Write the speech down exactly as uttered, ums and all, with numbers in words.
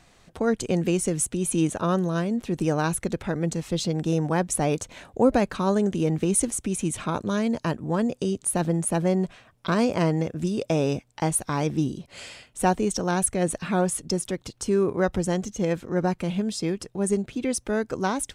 Report invasive species online through the Alaska Department of Fish and Game website or by calling the Invasive Species Hotline at one eight seven seven I N V A S I V. Southeast Alaska's House District two Representative Rebecca Himschoot was in Petersburg last